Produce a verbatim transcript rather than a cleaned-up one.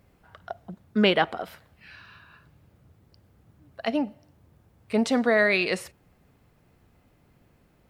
made up of? I think contemporary is